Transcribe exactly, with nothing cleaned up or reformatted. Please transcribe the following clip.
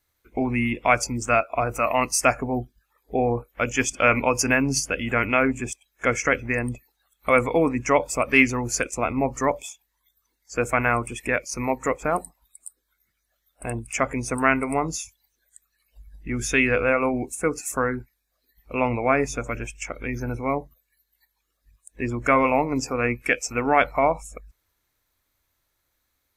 all the items that either aren't stackable or are just um, odds and ends that you don't know, just go straight to the end. However, all the drops like these are all set to like mob drops. So if I now just get some mob drops out and chuck in some random ones, you'll see that they'll all filter through along the way. So if I just chuck these in as well, these will go along until they get to the right path.